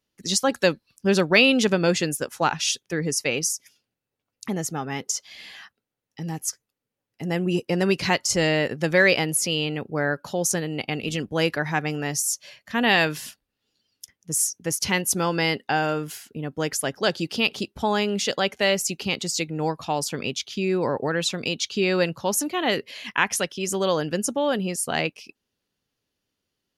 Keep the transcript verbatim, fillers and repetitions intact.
just like the, there's a range of emotions that flash through his face in this moment. And that's, and then we, and then we cut to the very end scene where Coulson and, and Agent Blake are having this kind of this, this tense moment of, you know, Blake's like, look, you can't keep pulling shit like this. You can't just ignore calls from H Q or orders from H Q. And Coulson kind of acts like he's a little invincible. And he's like,